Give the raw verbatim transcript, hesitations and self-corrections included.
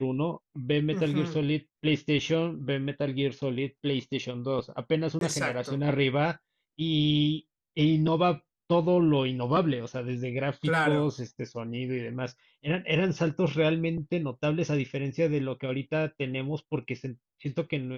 uno, ve Metal Gear Ujú, Solid PlayStation, ve Metal Gear Solid PlayStation dos, apenas una generación exacto, arriba y e innova todo lo innovable, o sea, desde claro. gráficos, este sonido y demás. Eran, eran saltos realmente notables a diferencia de lo que ahorita tenemos porque se- siento que